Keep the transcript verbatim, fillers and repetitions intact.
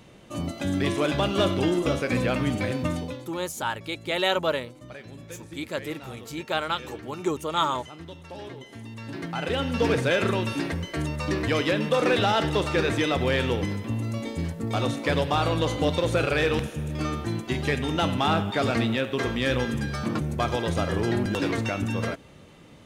disuelvan las dudas en el llano inmenso. तुवें सारकें केल्यार बरें. चुकी खातीर खंयचीय कारणां खपोवन घेवचो ना हांव. Arreando becerros y oyendo relatos que decía el abuelo, a los que domaron los potros herreros y que en una hamaca la niñez durmieron bajo los arrullos de los cantos.